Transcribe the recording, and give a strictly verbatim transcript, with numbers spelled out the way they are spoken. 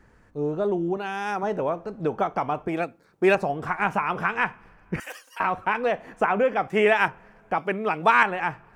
เออก็รู้นะไม่แต่ว่าเดี๋ยวกลับมาปีละปีละสองครั้งอ่ะสามครั้งอ่ะสามครั้งเลยสามเดือนกลับทีแล้วอ่ะกลับเป็นหลังบ้านเลยอ่ะ